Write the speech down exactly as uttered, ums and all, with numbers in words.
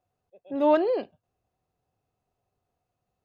ลุ้น